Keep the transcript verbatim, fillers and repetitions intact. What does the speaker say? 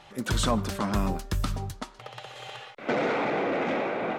Interessante verhalen.